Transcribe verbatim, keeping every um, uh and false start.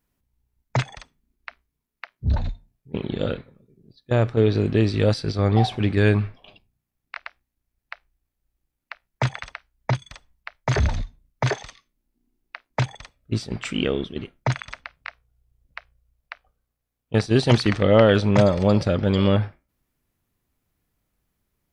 Yeah, this guy plays the Daisy Yusses on. He's pretty good. Decent trios with it. Yes, this M C P R is not one tap anymore.